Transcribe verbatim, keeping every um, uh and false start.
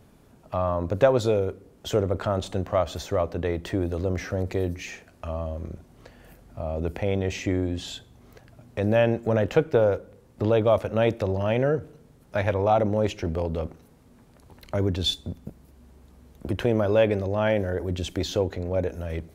Um, but that was a sort of a constant process throughout the day too, the limb shrinkage, um, uh, the pain issues. And then when I took the, the leg off at night, the liner, I had a lot of moisture buildup. I would just, between my leg and the liner, it would just be soaking wet at night.